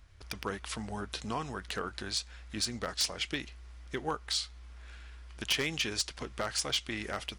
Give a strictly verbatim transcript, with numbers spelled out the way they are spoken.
the break from word to non-word characters using backslash b. It works. The change is to put backslash b after